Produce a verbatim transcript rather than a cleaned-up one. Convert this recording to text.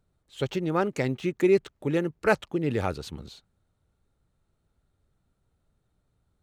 سۄ چھےٚ نِوان کینچی کٔرِتھ کُلٮ۪ن پرٛٮ۪تھ کُنہِ لحاظس منٛز۔